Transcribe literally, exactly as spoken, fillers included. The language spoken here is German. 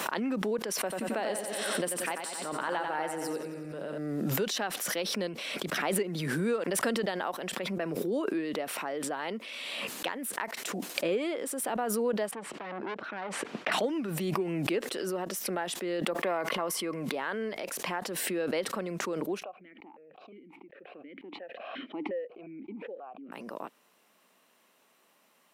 Angebot, das verfügbar ist. Und das treibt normalerweise so im ähm, Wirtschaftsrechnen die Preise in die Höhe. Und das könnte dann auch entsprechend beim Rohöl der Fall sein. Ganz aktuell ist es aber so, dass es beim Ölpreis kaum Bewegungen gibt. So hat es zum Beispiel Doktor Klaus-Jürgen Gern, Experte für Weltkonjunktur und Rohstoffmärkte am Kiel-Institut für Weltwirtschaft, heute im Inforadio eingeordnet.